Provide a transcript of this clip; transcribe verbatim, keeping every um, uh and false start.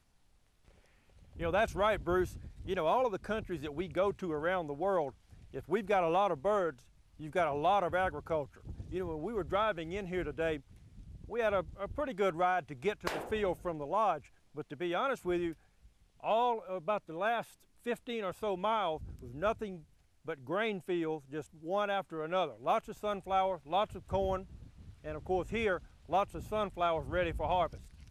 You know, that's right, Bruce. You know, all of the countries that we go to around the world, if we've got a lot of birds, you've got a lot of agriculture. You know, when we were driving in here today, we had a, a pretty good ride to get to the field from the lodge. But to be honest with you, all about the last fifteen or so miles was nothing but grain fields, just one after another. Lots of sunflowers, lots of corn, and of course here, lots of sunflowers ready for harvest.